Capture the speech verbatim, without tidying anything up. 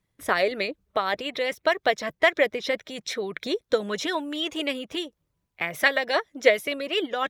साइल में party dress पर पचहत्तर प्रतिशत की छूट की तो मुझे उम्मीद ही नहीं थी। ऐसा लगा जैसे मेरी लॉटरी